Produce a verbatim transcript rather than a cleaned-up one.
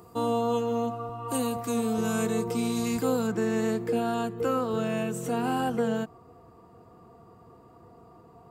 एक लड़की को देखा तो ऐसा लगा